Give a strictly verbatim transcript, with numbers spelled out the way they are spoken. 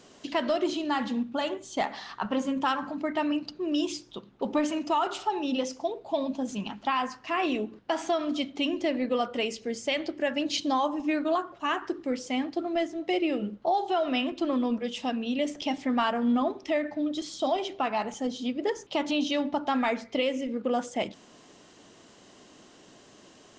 Indicadores de inadimplência apresentaram um comportamento misto. O percentual de famílias com contas em atraso caiu, passando de trinta vírgula três por cento para vinte e nove vírgula quatro por cento no mesmo período. Houve aumento no número de famílias que afirmaram não ter condições de pagar essas dívidas, que atingiu o patamar de treze vírgula sete por cento.